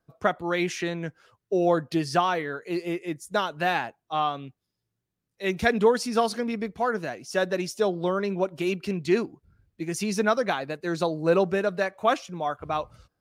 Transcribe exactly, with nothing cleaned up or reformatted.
preparation or desire. It, it, it's not that. Um, and Ken Dorsey's also going to be a big part of that. He said that he's still learning what Gabe can do, because he's another guy that there's a little bit of that question mark about